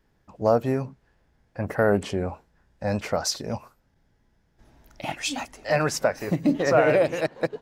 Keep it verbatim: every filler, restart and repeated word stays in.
love you, encourage you, and trust you. And respect you. And respect you. Sorry.